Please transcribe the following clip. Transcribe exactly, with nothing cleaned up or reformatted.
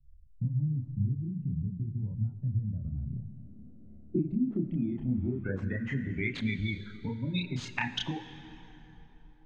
उन्होंने स्लेवरी के मुद्दे को अपना एजेंडा बना लिया। अठारह सौ अट्ठावन में हुए प्रेसिडेंशियल डिबेट में भी उन्होंने इस एक्ट को